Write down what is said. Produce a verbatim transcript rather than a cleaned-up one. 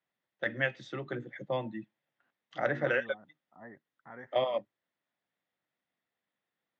تجميعة السلوك اللي في الحيطان دي، عارفها أيوه، العلب أيوه، دي؟ أيوه، عارفها آه. آه.